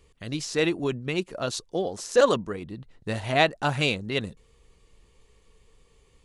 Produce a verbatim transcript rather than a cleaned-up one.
and he said it would make us all celebrated that had a hand in it.